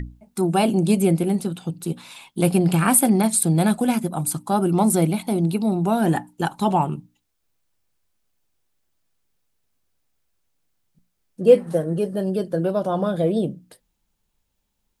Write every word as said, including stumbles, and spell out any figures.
وباقي الانجيديانت اللي انت بتحطيه. لكن كعسل نفسه ان انا اكلها هتبقى مسكره بالمنظر اللي احنا بنجيبه من بره، لا لا طبعا. جدا جدا جدا بيبقى طعمها غريب.